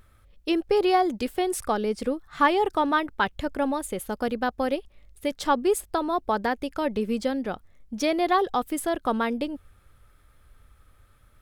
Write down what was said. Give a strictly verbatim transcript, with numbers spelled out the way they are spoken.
imperial defence କଲେଜରୁ higher command ପାଠ୍ୟକ୍ରମ ଶେଷ କରିବା ପରେ, ସେ ଛବିଶତମ ପଦାତିକ ଡିଭିଜନ୍‌ର ଜେନେରାଲ ଅଫିସର କମାଣ୍ଡିଂ